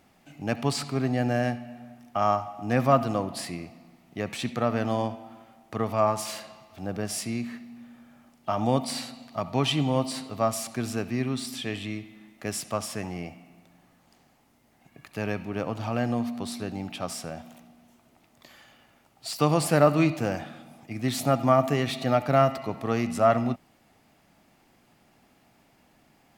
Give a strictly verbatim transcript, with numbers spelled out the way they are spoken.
neposkvrněné a nevadnoucí je připraveno pro vás v nebesích a moc a Boží moc vás skrze víru střeží ke spasení, které bude odhaleno v posledním čase. Z toho se radujte, i když snad máte ještě nakrátko projít zármut